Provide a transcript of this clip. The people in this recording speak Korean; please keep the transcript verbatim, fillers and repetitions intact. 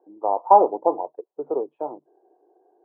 뭔가 파악을 못한 것 같아. 스스로의 취향을.